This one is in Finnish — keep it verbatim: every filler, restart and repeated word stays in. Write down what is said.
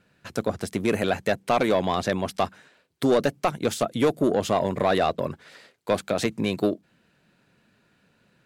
lähtökohtaisesti virhe lähteä tarjoamaan semmoista tuotetta, jossa joku osa on rajaton, koska sitten niinku